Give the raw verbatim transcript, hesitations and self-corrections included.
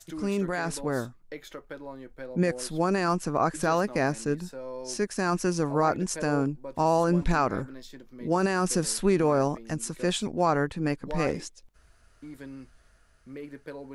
clean brassware. Extra pedal on your pedal Mix boards. one ounce of oxalic acid, so six ounces of rotten stone, pedal, all in powder, one ounce of sweet oil, and sufficient water to make a paste. Even make the pedal